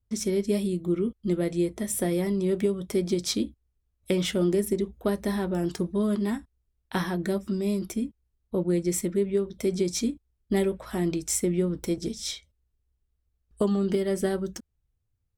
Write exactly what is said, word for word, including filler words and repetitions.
eishokye ery'ahaiguru nibaryeta sayaani y'ebyobutegyeki, enshonga ezirikukwata aha bantu boona, aha gavumenti, obwegyese bw'ebyobutegyeki nari okuhandiikisa ebyobutegyeki. Omu mbeera za buto